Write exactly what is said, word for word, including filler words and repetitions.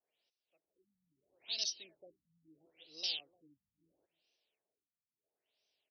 anything that you love.